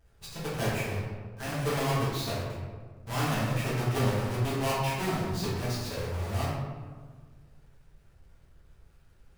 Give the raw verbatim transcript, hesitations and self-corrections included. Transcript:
Perfection, and for argument's sake, my name shall be joined with the large friends if necessary, will not?